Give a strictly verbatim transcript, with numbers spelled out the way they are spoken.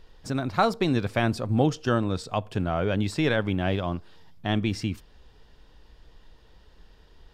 And it has been the defence of most journalists up to now, and you see it every night on N B C.